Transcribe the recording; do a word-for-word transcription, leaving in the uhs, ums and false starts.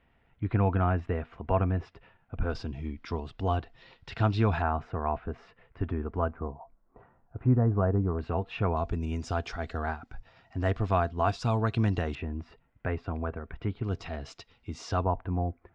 You can organize their phlebotomist, a person who draws blood, to come to your house or office to do the blood draw. A few days later, your results show up in the Inside Tracker app, and they provide lifestyle recommendations based on whether a particular test is suboptimal